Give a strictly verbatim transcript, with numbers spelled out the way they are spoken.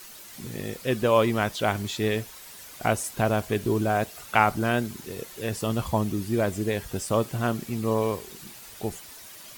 ادعایی مطرح میشه از طرف دولت. قبلا احسان خاندوزی وزیر اقتصاد هم این رو گفت